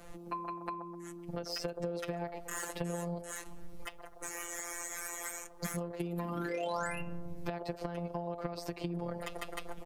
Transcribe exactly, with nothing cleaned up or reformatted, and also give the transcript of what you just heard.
Let's set those back to normal. Low key now. Back to playing all across the keyboard.